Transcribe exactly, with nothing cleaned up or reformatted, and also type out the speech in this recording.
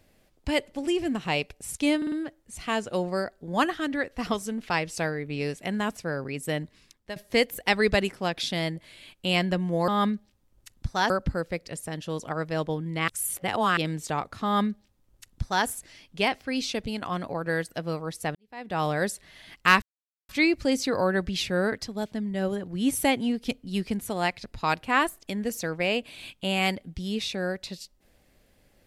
But believe in the hype. Skims has over one hundred thousand five-star reviews, and that's for a reason. The Fits Everybody collection and the More um, Plus Perfect Essentials are available next at skims dot com. Plus, get free shipping on orders of over seventy-five dollars. After you place your order, be sure to let them know that we sent you. You can select podcast in the survey, and be sure to